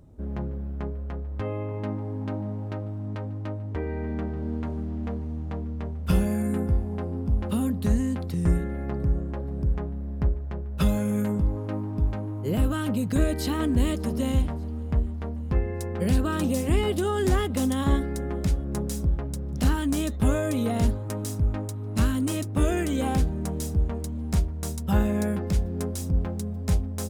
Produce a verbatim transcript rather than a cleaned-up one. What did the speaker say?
Levangi gocha netude Levangi redo lagana Dane purya Dane purya Par